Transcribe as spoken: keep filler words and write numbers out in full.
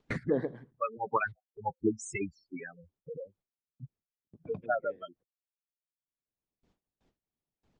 Como, por ejemplo, como Play seis, digamos. Pero, pero claro, tal Ok. cual.